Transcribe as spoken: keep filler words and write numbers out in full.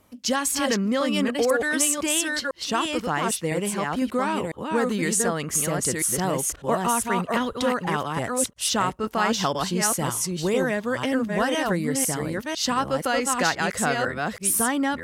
Just hit a million orders stage. Shopify is there to help you grow. Whether you're selling scented soap or offering outdoor outfits, Shopify helps you sell. Wherever and whatever you're selling, Shopify's got you covered. Sign up